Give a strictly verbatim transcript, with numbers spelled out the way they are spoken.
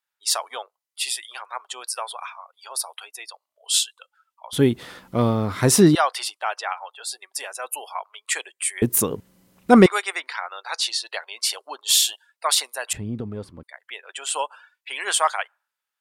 你少用，其实银行他们就会知道说啊，以后少推这种模式的。所以呃，还是要提醒大家哦，就是你们自己还是要做好明确的抉择。那玫瑰 Giving 卡呢，它其实两年前问世到现在权益都没有什么改变的，就是说平日刷卡